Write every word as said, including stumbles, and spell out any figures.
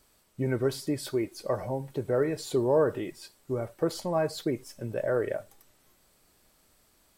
University Suites are home to various sororities who have personalized suites in the area.